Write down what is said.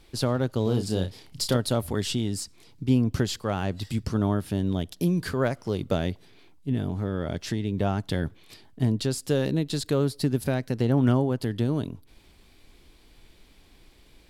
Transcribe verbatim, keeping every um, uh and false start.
This article is, uh, it starts off where she is being prescribed buprenorphine, like, incorrectly by, you know, her uh, treating doctor. And just, uh, and it just goes to the fact that they don't know what they're doing.